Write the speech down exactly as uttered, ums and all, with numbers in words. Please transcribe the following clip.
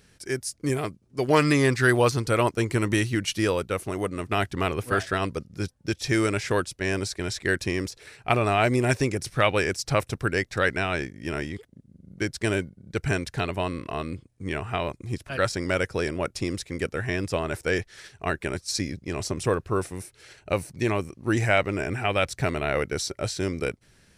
It's, you know, the one knee injury wasn't, I don't think, going to be a huge deal. It definitely wouldn't have knocked him out of the first right. round, but the the two in a short span is going to scare teams. I don't know. I mean, I think it's probably, it's tough to predict right now. You know, you it's going to depend kind of on, on, you know, how he's progressing medically and what teams can get their hands on if they aren't going to see, you know, some sort of proof of, of you know, rehab and, and how that's coming. I would just assume that